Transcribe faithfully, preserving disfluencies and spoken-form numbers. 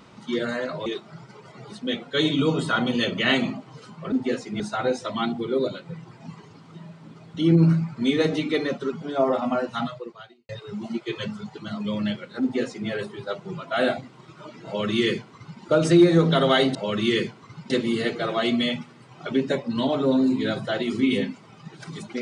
किया है और इसमें कई लोग शामिल हैं, गैंग और इनके सीनियर सारे सामान को लोग अलग है। टीम नीरज जी के नेतृत्व में और हमारे थाना प्रभारी रवि जी के नेतृत्व में हम लोगों ने गठन किया, सीनियर एसपी साहब को बताया और ये कल से ये जो कार्रवाई और ये चली है कार्रवाई में अभी तक नौ लोगों की गिरफ्तारी हुई है, जिसमें